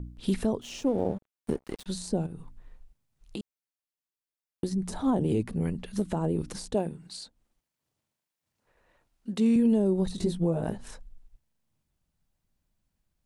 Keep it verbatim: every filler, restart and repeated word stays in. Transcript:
He felt sure that this was so. He was entirely ignorant of the value of the stones. "Do you know what it is worth?"